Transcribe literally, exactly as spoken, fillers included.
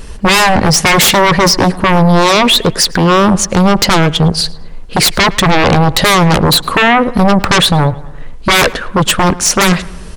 Now, as though she were his equal in years, experience, and intelligence, he spoke to her in a tone that was cool and impersonal, yet which went slack